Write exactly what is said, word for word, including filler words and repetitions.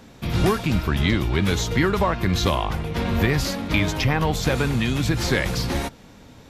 Working for you in the spirit of Arkansas, this is Channel seven News at six.